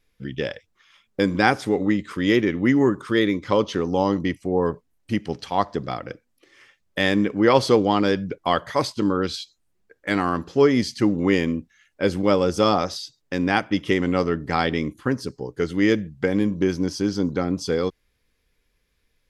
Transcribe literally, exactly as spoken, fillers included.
every day. And that's what we created. We were creating culture long before people talked about it. And we also wanted our customers and our employees to win as well as us. And that became another guiding principle because we had been in businesses and done sales